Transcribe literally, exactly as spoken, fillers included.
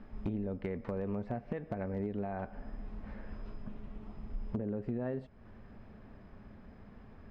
Y lo que podemos hacer para medir la velocidad es